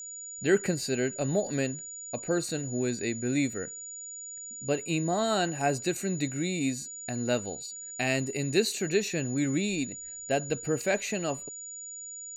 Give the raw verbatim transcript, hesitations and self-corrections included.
they're considered a mu'min, a person who is a believer. But Iman has different degrees and levels. And in this tradition, we read that the perfection of